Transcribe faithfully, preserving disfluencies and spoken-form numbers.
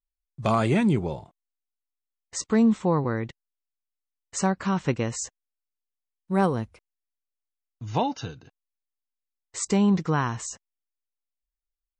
Biannual. Spring forward. Sarcophagus. Relic. Vaulted. Stained glass.